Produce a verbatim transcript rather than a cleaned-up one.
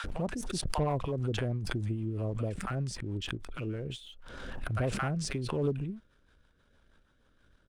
What if the sparkle of the gem could be without by fancy, which is colors? And by fancy is all a dream?